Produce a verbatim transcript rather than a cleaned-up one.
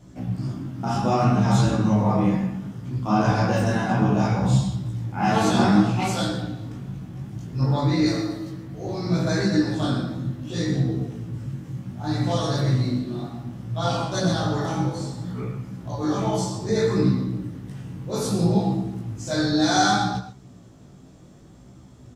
أخبرنا الحسن بن الربيع قال حدثنا أبو الأحوص عن الحسن بن الربيع وأم فريد المصنف شيخه يعني انفرد به قال حدثنا أبو الأحوص. أبو الأحوص بيكني واسمه سلام